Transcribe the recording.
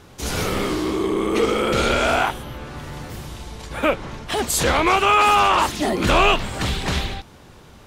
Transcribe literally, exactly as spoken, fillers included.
邪魔だ！